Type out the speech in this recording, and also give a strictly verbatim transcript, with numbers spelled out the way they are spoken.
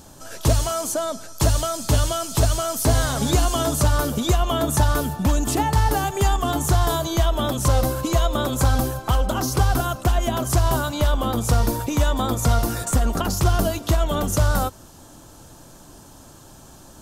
Kamansan, kaman, kaman, kamansan. Yamansan, yamansan. Bunçel alem yamansan, yamansan, yamansan. Aldaşlara dayarsan, yamansan, yamansan. Sen kaşları kemansan.